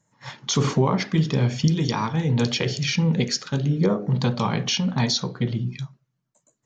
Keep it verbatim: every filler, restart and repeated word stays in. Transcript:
Zuvor spielte er viele Jahre in der tschechischen Extraliga und der deutschen Eishockeyliga.